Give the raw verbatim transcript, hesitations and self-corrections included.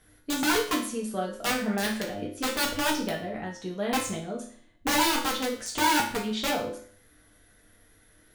These monkeys sea slugs are hermaphrodites, yet they pair together, as do land snails, many of which have extremely pretty shells.